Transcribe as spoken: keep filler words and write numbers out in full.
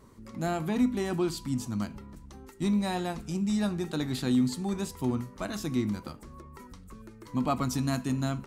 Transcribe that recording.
na very playable speeds naman. Yun nga lang, hindi lang din talaga siya yung smoothest phone para sa game na to. Mapapansin natin na